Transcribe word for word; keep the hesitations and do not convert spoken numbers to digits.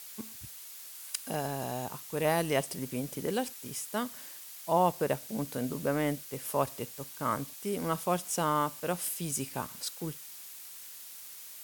eh, acquerelli e altri dipinti dell'artista, opere appunto indubbiamente forti e toccanti, una forza però fisica, scul-